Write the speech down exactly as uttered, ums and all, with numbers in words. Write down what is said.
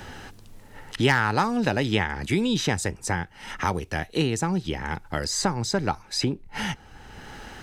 野狼辣辣羊群里向成长，也会得爱上羊而丧失狼性。